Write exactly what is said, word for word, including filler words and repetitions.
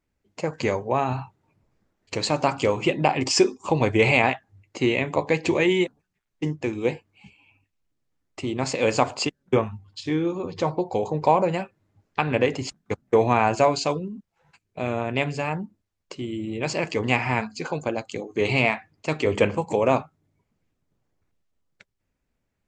Theo kiểu, a, kiểu, sao ta, kiểu, hiện đại lịch sự, không phải vỉa hè ấy, thì em có cái chuỗi Sinh Từ ấy, thì nó sẽ ở dọc trên đường, chứ trong phố cổ không có đâu nhá. Ăn ở đấy thì kiểu điều hòa, rau sống, ờ, nem rán, thì nó sẽ là kiểu nhà hàng chứ không phải là kiểu vỉa hè theo kiểu chuẩn phố cổ đâu.